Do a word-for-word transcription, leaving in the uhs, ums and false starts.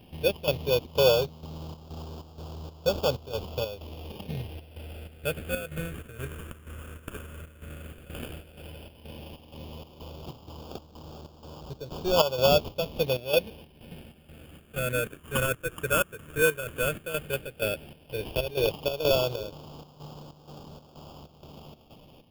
This one says tug. This one says tug. That's uh, this is. You can see how the rod stuck to the wood. And uh, when I touched it up, it feels like just uh, just like that. So it started, it started on uh,